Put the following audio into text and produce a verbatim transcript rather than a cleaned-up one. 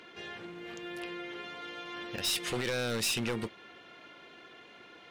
야, 시폼이랑 신경도